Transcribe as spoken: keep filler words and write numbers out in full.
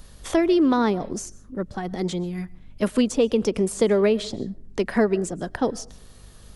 Thirty miles, replied the engineer, if we take into consideration the curvings of the coast.